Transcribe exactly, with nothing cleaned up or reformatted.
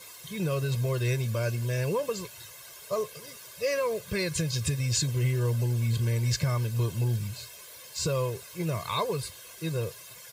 You know this more than anybody, man. When was uh, they don't pay attention to these superhero movies, man, these comic book movies. So, you know, I was in a